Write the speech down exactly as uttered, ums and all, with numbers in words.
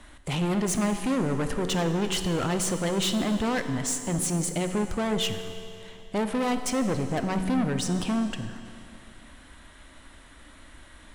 The hand is my feeler with which I reach through isolation and darkness and seize every pleasure, every activity that my fingers encounter.